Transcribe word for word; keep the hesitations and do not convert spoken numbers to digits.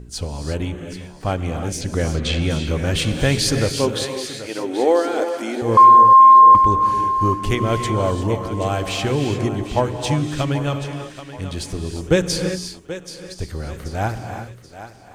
So already, find me on Instagram at Gian Ghomeshi. Thanks to the folks in Aurora at Theodore, people who came out to our Rook live show. We'll give you part two coming up in just a little bit. Stick around for that.